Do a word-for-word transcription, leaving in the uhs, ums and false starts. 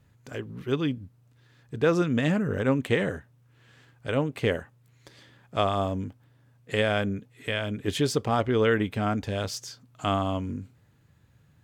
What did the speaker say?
I really, it doesn't matter. I don't care. I don't care. Um, and, and it's just a popularity contest. Um,